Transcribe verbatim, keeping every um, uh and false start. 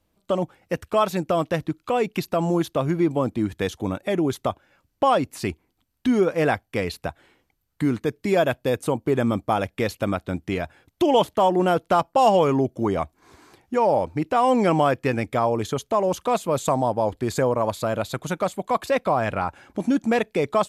että karsinta on tehty kaikista muista hyvinvointiyhteiskunnan eduista, paitsi työeläkkeistä. Kyllä te tiedätte, että se on pidemmän päälle kestämätön tie. Tulostaulu näyttää pahoin lukuja. Joo, mitä ongelmaa ei tietenkään olisi, jos talous kasvaisi samaa vauhtia seuraavassa erässä, kun se kasvoi kaksi ekaa erää. Mutta nyt merkkejä kasvu